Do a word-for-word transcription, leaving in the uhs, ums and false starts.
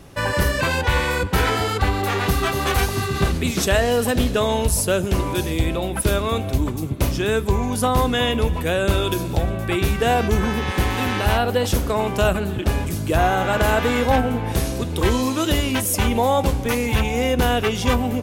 Mes chers amis danseurs, venez donc faire un tour. Je vous emmène au cœur de mon pays d'amour. De l'Ardèche au Cantal, du Gard à l'Aveyron, vous trouverez ici mon beau pays et ma région.